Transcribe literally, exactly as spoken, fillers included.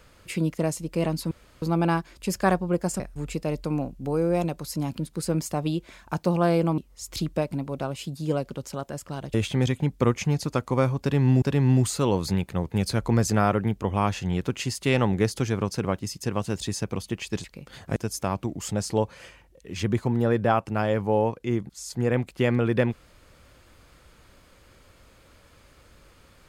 doporučení, které se týkají ransom. To znamená, Česká republika se vůči tady tomu bojuje nebo se nějakým způsobem staví a tohle je jenom střípek nebo další dílek do celé té skládačky. Ještě mi řekni, proč něco takového tedy, mu, tedy muselo vzniknout, něco jako mezinárodní prohlášení. Je to čistě jenom gesto, že v roce dva tisíce dvacet tři se prostě čtyři států usneslo, že bychom měli dát najevo i směrem k těm lidem,